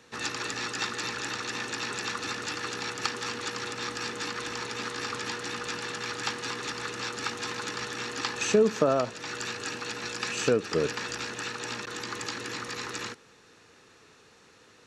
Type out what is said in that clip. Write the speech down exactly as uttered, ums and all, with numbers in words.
So far, so good.